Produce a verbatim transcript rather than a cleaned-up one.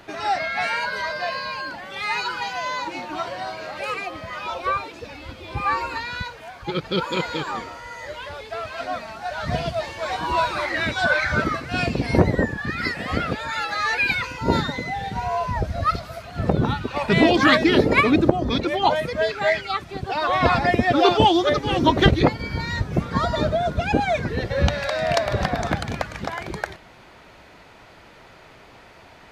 The ball's right there. Look at the ball. Look at the ball. Look at the ball. Look at the ball. Go kick it.